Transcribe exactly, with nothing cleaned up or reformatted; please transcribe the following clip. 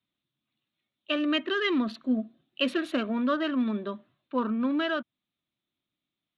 El metro de Moscú es el segundo del mundo por número